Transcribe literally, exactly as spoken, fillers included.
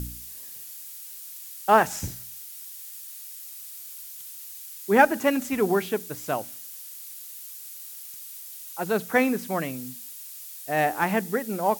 Us. We have the tendency to worship the self. As I was praying this morning, uh, I had written all